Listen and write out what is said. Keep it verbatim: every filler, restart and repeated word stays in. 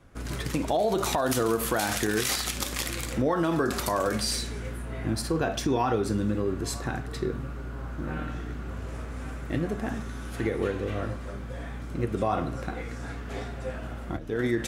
I think all the cards are refractors. More numbered cards. And I've still got two autos in the middle of this pack too. End of the pack? Forget where they are. I think at the bottom of the pack. All right, there are your